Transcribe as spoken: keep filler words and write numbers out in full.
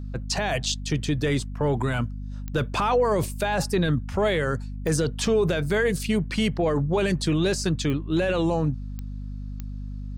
attached to today's program. The power of fasting and prayer is a tool that very few people are willing to listen to, let alone